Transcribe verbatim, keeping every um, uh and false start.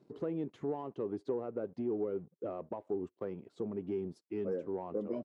playing in Toronto, they still had that deal where uh, Buffalo was playing so many games in oh, yeah. Toronto.